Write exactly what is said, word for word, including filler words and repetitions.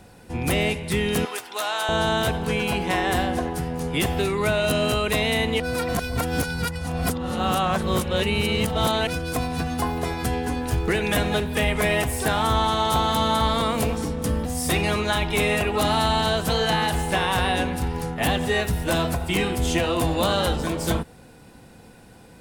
Make do with what we have. Hit the road and your heart will buddy bud. Remember favorite songs. Sing them like it was the last time, as if the future wasn't so